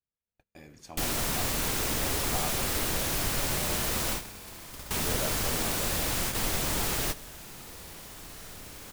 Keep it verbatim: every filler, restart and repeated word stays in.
eh, diciamo